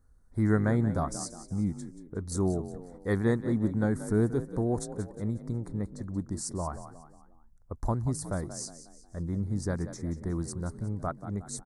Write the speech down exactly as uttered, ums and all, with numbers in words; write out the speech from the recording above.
He remained thus, mute, absorbed, evidently with no further thought of anything connected with this life. Upon his face and in his attitude there was nothing but inexpressible